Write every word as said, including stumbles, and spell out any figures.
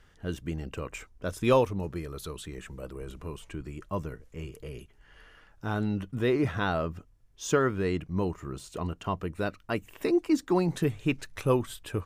has been in touch. That's the Automobile Association, by the way, as opposed to the other A A. And they have surveyed motorists on a topic that I think is going to hit close to